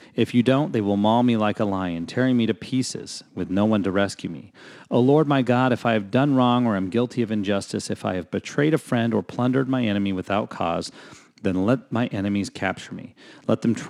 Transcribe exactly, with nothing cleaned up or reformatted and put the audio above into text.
If you don't, they will maul me like a lion, tearing me to pieces, with no one to rescue me. O Lord my God, if I have done wrong or am guilty of injustice, if I have betrayed a friend or plundered my enemy without cause, then let my enemies capture me. Let them try